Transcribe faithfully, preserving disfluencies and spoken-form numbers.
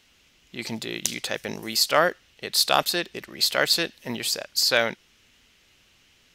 you can do, you type in restart, it stops it, it restarts it, and you're set. So